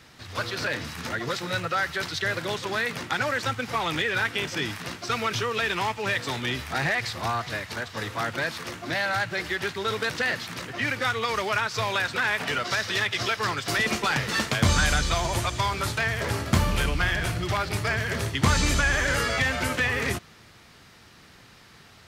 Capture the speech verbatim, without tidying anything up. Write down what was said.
What you say? Are you whistling in the dark just to scare the ghosts away? I know there's something following me that I can't see. Someone sure laid an awful hex on me. A hex? Aw, oh, Tex, that's pretty far-fetched. Man, I think you're just a little bit touched. If you'd have got a load of what I saw last night, you'd have passed the Yankee Clipper on its maiden flag. Last night I saw up on the stair a little man who wasn't there. He wasn't there again today.